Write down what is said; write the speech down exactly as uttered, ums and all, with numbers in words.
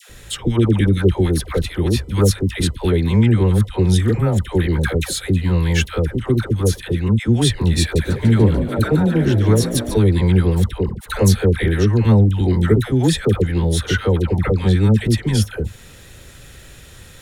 Скоро будет готово экспортировать двадцать три с половиной миллионов тонн зерна, в то время как Соединенные Штаты только двадцать один и восемь десятых миллиона, а Канада лишь двадцать с половиной миллионов тонн. В конце апреля журнал Bloomberg и вовсе отодвинул США в этом прогнозе на третье место.